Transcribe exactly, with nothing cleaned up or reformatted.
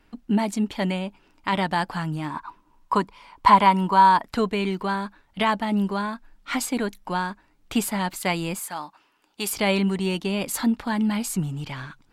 맞은편에 아라바 광야, 곧 바란과 도벨과 라반과 하세롯과 디사합 사이에서 이스라엘 무리에게 선포한 말씀이니라.